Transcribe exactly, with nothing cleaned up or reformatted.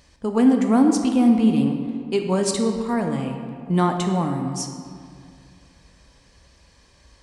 But when the drums began beating, it was to a parley, not to arms.